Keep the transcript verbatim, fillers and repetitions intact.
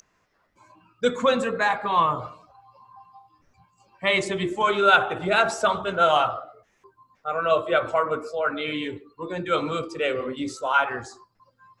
The Quins are back on. Hey, so before you left, if you have something, uh, I don't know if you have hardwood floor near you, we're going to do a move today where we use sliders.